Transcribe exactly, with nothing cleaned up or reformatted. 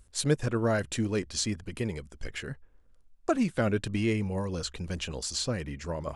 Smith had arrived too late to see the beginning of the picture, but he found it to be a more or less conventional society drama.